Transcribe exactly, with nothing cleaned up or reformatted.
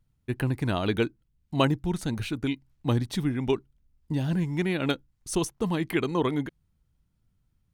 ആയിരക്കണക്കിന് ആളുകൾ മണിപ്പൂർ സംഘർഷത്തിൽ മരിച്ചുവീഴുമ്പോൾ ഞാൻ എങ്ങനെയാണ് സ്വസ്ഥമായി കിടന്നുറങ്ങുക?